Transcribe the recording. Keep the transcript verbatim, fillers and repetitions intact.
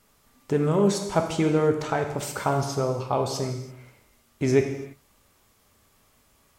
The most popular type of council housing is a